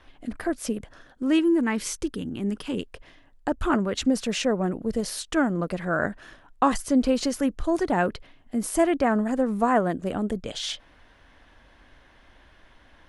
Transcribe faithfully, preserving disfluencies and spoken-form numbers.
and curtsied, leaving the knife sticking in the cake, upon which Mister Sherwin, with a stern look at her, ostentatiously pulled it out and set it down rather violently on the dish.